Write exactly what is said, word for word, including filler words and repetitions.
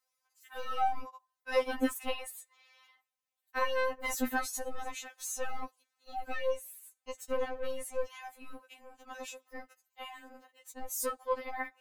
So, but in this case, uh, this refers to the mothership, so you guys, it's been amazing to have you in the mothership group, and it's been so cool to interact